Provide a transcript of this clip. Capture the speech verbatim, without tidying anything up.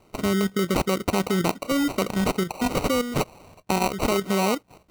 Um, this is just like talking about things, like asking questions, uh, and saying hello.